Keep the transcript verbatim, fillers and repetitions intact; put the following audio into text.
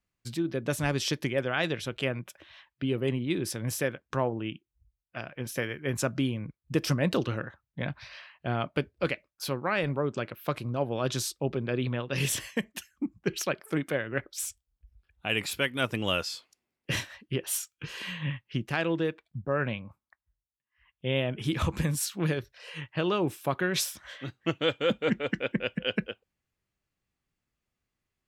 dude that doesn't have his shit together either, so can't be of any use, and instead probably uh, instead it ends up being detrimental to her. You know, uh, but okay. So Ryan wrote like a fucking novel. I just opened that email that he sent. There's like three paragraphs. I'd expect nothing less. Yes, he titled it "Burning." And he opens with, "Hello, fuckers."